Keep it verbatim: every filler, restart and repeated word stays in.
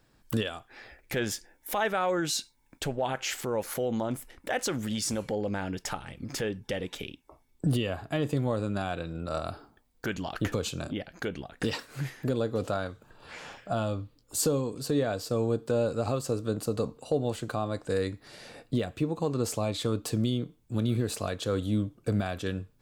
Yeah. Because five hours to watch for a full month, that's a reasonable amount of time to dedicate. Yeah. Anything more than that, and uh, good luck. You're pushing it. Yeah. Good luck. Yeah. Good luck with time. Um, so, so yeah. So with the, the House Husband, so the whole motion comic thing, yeah, people called it a slideshow. To me, when you hear slideshow, you imagine